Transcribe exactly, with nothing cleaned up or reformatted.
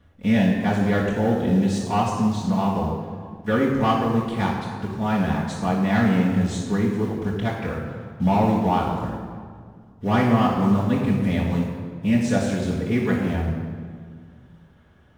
and, as we are told in Miss Austen's novel, very properly capped the climax by marrying his brave little protector, Molly Wilder. Why not when the Lincoln family, ancestors of Abraham,